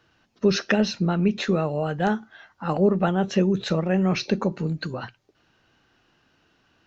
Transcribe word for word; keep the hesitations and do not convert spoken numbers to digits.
Puskaz mamitsuagoa da agur banatze huts horren osteko puntua.